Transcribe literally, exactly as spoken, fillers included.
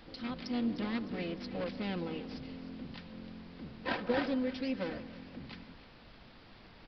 Top ten dog breeds for families. Golden Retriever.